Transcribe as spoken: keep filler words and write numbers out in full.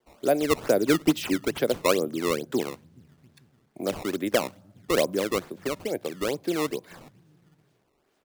l'anniversario del P C che c'era stato nel duemilaventuno. Un'assurdità. Però abbiamo questo finanziamento, l'abbiamo ottenuto,